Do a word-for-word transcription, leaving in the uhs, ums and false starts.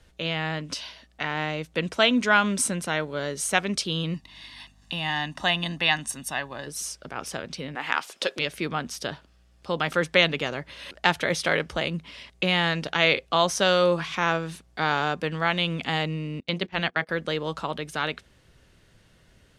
And I've been playing drums since I was seventeen and playing in bands since I was about seventeen and a half. It took me a few months to pull my first band together after I started playing. And I also have uh, been running an independent record label called Exotic